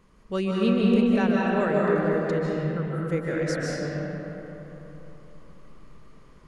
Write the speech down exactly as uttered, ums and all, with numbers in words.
Well, you needn't think that of Glory, dear, did her vigorous.